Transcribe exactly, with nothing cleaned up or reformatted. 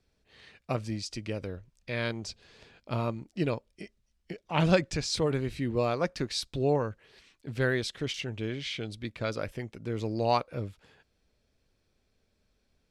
of these together. And, um, you know, I like to sort of, if you will, I like to explore various Christian traditions because I think that there's a lot of